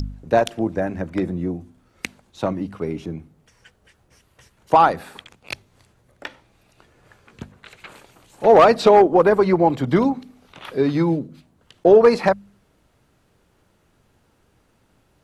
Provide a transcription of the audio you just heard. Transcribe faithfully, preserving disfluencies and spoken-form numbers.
That would then have given you some equation five. All right, so whatever you want to do, uh, you always have